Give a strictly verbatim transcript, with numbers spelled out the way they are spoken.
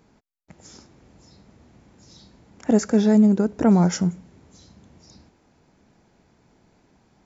расскажи анекдот про машу